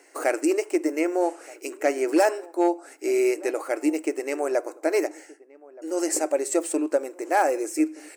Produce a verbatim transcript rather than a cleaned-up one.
jardines que tenemos en Calle Blanco, eh, de los jardines que tenemos en la Costanera. No desapareció absolutamente nada, es decir,